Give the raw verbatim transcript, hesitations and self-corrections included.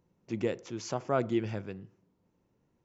to get to SAFRA Game Haven.